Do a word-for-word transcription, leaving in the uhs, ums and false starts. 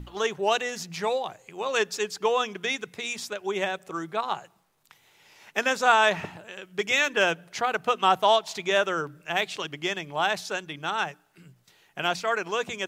What is joy? Well, it's, it's going to be the peace that we have through God. And as I began to try to put my thoughts together, actually beginning last Sunday night, and I started looking at